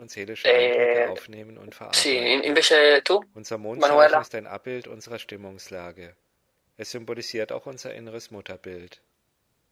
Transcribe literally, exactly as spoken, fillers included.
und seelische Eindrücke äh, aufnehmen und verarbeiten. Sì, invece tu, Unser Mondzeichen Manuela? ist ein Abbild unserer Stimmungslage. Es symbolisiert auch unser inneres Mutterbild.